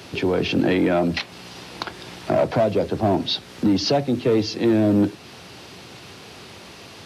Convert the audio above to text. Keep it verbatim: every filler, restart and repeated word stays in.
situation, a, um, a project of homes. The second case in